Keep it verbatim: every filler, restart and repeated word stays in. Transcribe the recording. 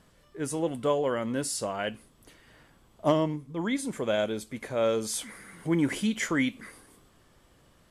is a little duller on this side. Um, the reason for that is because when you heat treat